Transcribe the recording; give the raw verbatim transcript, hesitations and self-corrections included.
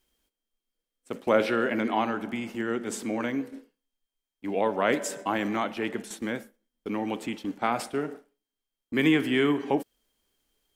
It's a pleasure and an honor to be here this morning. You are right, I am not Jacob Smith, the normal teaching pastor. Many of you, hopefully,